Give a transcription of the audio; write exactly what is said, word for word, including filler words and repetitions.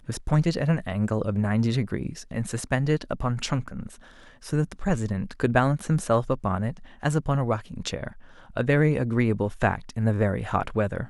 was pointed at an angle of ninety degrees and suspended upon trunkins, so that the president could balance himself upon it as upon a rocking chair, a very agreeable fact in the very hot weather.